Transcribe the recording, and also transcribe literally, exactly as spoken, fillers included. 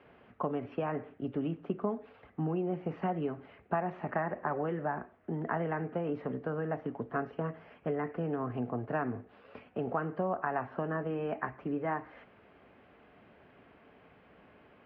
comercial y turístico muy necesario para sacar a Huelva adelante y sobre todo en las circunstancias en las que nos encontramos. En cuanto a la zona de actividad